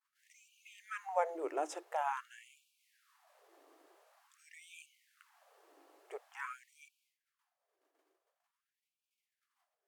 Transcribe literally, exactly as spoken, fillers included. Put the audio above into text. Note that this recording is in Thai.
นี่มันวันหยุดราชการเลยหยุดยาวนี้